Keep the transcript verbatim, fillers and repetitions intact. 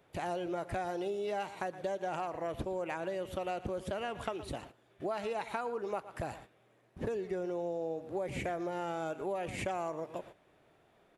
المكانية حددها الرسول عليه الصلاة والسلام خمسة، وهي حول مكة في الجنوب والشمال والشرق